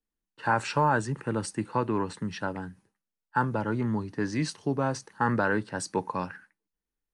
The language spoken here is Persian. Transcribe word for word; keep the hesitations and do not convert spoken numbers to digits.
کفش‌ها از این پلاستیک‌ها درست می‌شوند. هم برای محیط زیست خوب است، هم برای کسب و کار.